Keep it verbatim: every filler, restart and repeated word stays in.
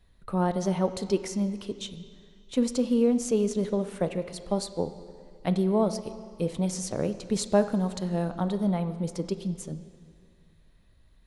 Required as a help to Dixon in the kitchen, she was to hear and see as little of Frederick as possible, and he was, if necessary, to be spoken of to her under the name of Mister Dickinson.